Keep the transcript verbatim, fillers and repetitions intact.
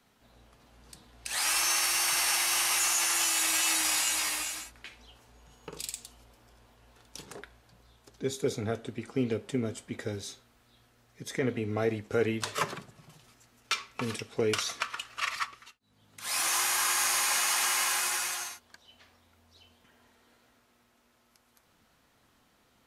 This doesn't have to be cleaned up too much because it's going to be mighty puttied into place.